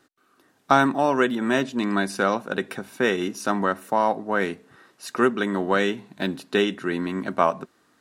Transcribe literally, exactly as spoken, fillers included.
I'm already imagining myself at a cafe somewhere far away, scribbling away and daydreaming about the